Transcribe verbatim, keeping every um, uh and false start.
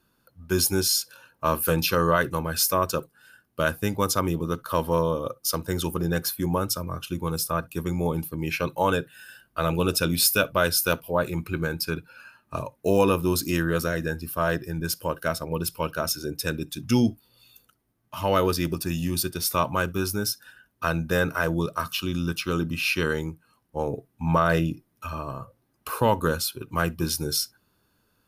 business uh, venture right now, my startup. But I think once I'm able to cover some things over the next few months, I'm actually going to start giving more information on it. And I'm going to tell you step by step how I implemented uh, all of those areas I identified in this podcast and what this podcast is intended to do, how I was able to use it to start my business. And then I will actually literally be sharing uh, my uh, progress with my business